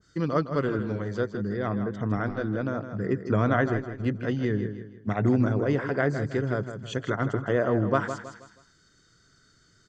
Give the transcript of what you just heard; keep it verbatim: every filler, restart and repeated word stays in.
دي من اكبر المميزات اللي هي عملتها معانا، اللي انا بقيت لو انا عايز اجيب اي معلومه او اي حاجه عايز اذاكرها بشكل عام في الحياه او بحث